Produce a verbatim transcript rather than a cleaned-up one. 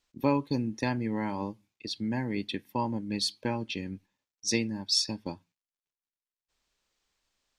Volkan Demirel is married to former Miss Belgium Zeynep Sever.